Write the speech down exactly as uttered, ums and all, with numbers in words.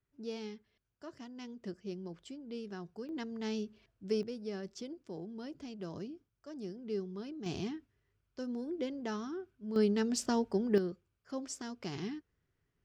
Yeah, có khả năng thực hiện một chuyến đi vào cuối năm nay vì bây giờ chính phủ mới thay đổi, có những điều mới mẻ. Tôi muốn đến đó mười năm sau cũng được, không sao cả.